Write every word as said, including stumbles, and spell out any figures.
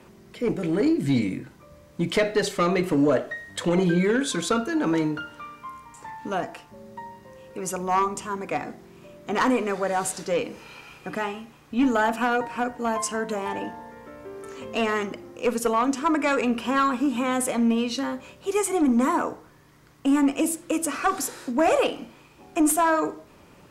Can't believe you. You kept this from me for what, twenty years or something? I mean... Look, it was a long time ago, and I didn't know what else to do, okay? You love Hope, Hope loves her daddy. And it was a long time ago, and Cal, he has amnesia. He doesn't even know. And it's, it's Hope's wedding. And so,